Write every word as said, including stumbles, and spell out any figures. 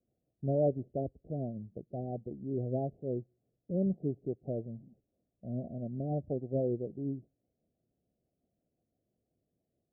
nor have you stopped praying, but God, that you have actually increased your presence in, in a manifold way, that we